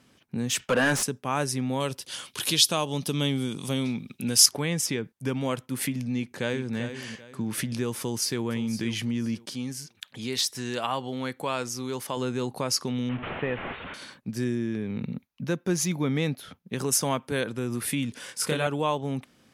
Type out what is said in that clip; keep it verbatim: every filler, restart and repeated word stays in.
né? Esperança, paz e morte, porque este álbum também vem na sequência da morte do filho de Nick Cave, Nick né? Cave, Nick que o filho dele faleceu, faleceu em dois mil e quinze. E este álbum é quase, ele fala dele quase como um processo de, de apaziguamento em relação à perda do filho. Se calhar o álbum